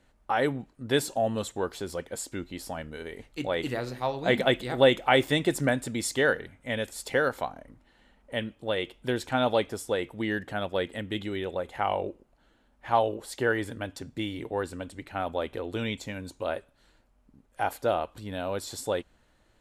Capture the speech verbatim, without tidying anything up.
I this almost works as like a spooky slime movie. It, like it has a Halloween. Like like, yeah. like I think it's meant to be scary and it's terrifying, and like there's kind of like this like weird kind of like ambiguity of like how how scary is it meant to be, or is it meant to be kind of like a Looney Tunes but effed up? You know, it's just like